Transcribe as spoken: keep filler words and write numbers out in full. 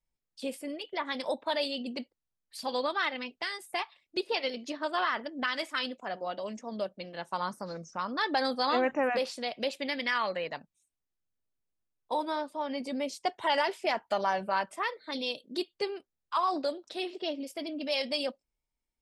Kesinlikle hani o parayı gidip salona vermektense bir kerelik cihaza verdim. Neredeyse aynı para bu arada. on üç on dört bin lira falan sanırım şu anda. Ben o zaman Evet, evet. beş lira, beş bine mi ne aldıydım. Ondan sonracığıma işte paralel fiyattalar zaten. Hani gittim aldım. Keyifli keyifli istediğim gibi evde